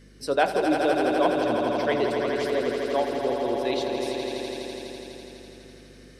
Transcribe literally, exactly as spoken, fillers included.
So that's what we've done with the Dolphin Channel. We've trained it to understand the dolphin vocalizations.